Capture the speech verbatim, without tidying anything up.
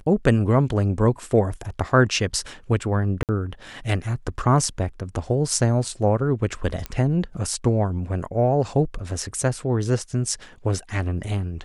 Open grumbling broke forth at the hardships which were endured, and at the prospect of the wholesale slaughter which would attend a storm when all hope of a successful resistance was at an end.